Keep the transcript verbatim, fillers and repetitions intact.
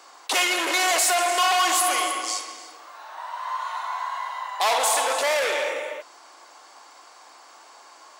Can you hear some noise, please? Are we still okay?